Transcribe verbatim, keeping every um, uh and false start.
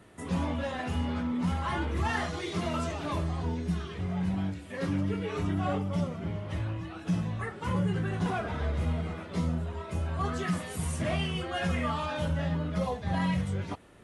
I'm glad we got you know. Give me your vote. We're both in a bit of hurry. We'll just stay where we are and then we'll go back to